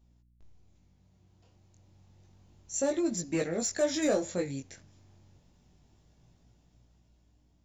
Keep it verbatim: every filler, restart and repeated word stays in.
салют сбер расскажи алфавит